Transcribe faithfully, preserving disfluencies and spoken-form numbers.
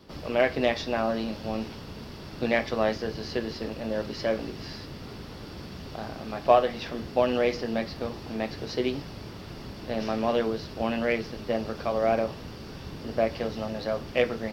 American nationality and one who naturalized as a citizen in the early seventies. Uh, my father, he's from born and raised in Mexico, in Mexico City, and my mother was born and raised in Denver, Colorado, in the back hills known as Evergreen.